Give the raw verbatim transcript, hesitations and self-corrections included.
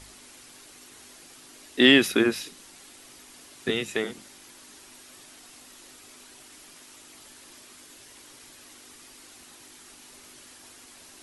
Isso, isso. Sim, sim.